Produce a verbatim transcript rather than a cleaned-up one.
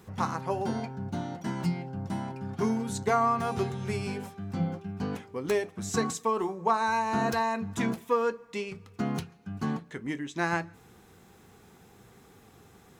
pothole. Who's gonna believe? Well, it was six foot wide and two foot deep. Commuter's night.